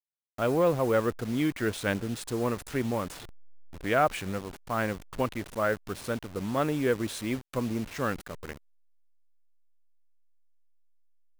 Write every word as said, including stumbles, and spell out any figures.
I will, however, commute your sentence to one of three months, with the option of a fine of twenty-five percent of the money you have received from the insurance company.